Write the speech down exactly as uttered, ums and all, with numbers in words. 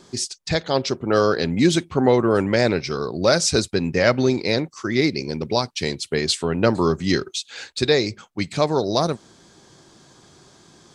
tech entrepreneur and music promoter and manager, Les has been dabbling and creating in the blockchain space for a number of years. Today, we cover a lot of